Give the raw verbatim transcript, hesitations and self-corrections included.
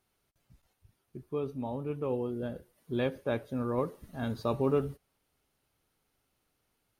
It was mounted over the left action rod and supported